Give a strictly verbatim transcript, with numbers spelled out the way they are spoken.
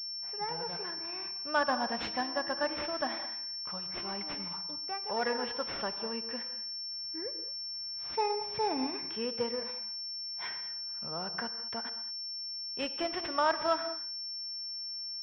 辛いですよね。まだまだ時間がかかりそうだ。こいつはいつも俺の一つ先を行く。ん？先生？聞いてる。わかった。一軒ずつ回るぞ。